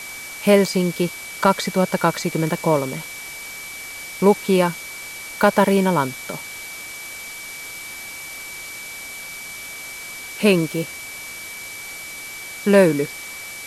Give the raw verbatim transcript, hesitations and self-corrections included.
Helsinki, kaksituhattakaksikymmentäkolme. Lukija Katariina Lantto. Henki. Löyly.